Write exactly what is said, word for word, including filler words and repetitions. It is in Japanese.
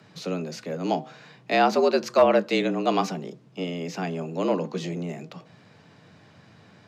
するんですけれども、えー、あそこで使われているのがまさに、えー、さんよんごのろくじゅうにねんと。